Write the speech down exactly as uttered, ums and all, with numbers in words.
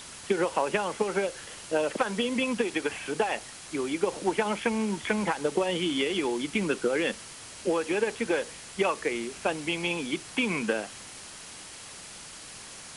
就是好像说是，呃，范冰冰对这个时代有一个互相生生产的关系，也有一定的责任。我觉得这个要给范冰冰一定的